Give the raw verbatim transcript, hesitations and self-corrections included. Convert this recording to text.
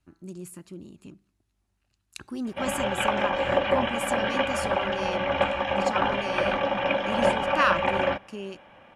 negli Stati Uniti. Quindi queste mi sembra complessivamente sono le, diciamo, le, i risultati che